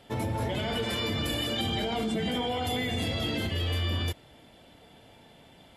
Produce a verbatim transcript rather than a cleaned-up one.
Can I have a second award, please?